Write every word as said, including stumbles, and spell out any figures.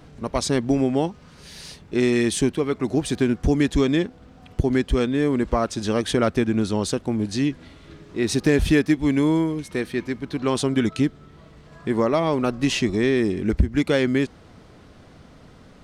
On a passé un bon moment. Et surtout avec le groupe, c'était notre première tournée. Première tournée, on est parti direct sur la terre de nos ancêtres, comme on dit. Et c'était une fierté pour nous, c'était une fierté pour tout l'ensemble de l'équipe. Et voilà, on a déchiré, le public a aimé.